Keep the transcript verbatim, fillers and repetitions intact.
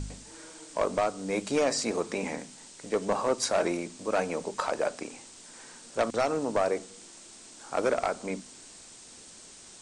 और बाद नेकियां ऐसी होती हैं कि जो बहुत सारी बुराइयों को खा जाती हैं। रमज़ानुल मुबारक अगर आदमी